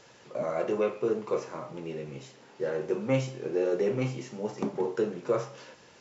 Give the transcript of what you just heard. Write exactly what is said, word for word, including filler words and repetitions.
uh, other weapon cause how many damage. Ya the damage the damage is most important because